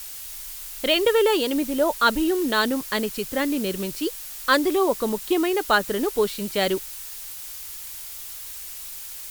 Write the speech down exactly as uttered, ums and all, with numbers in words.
రెండువేల ఎనిమిదిలో అభియుమ్ నానుమ్ అనే చిత్రాన్ని నిర్మించి, అందులో ఒక ముఖ్యమైన పాత్రను పోషించారు.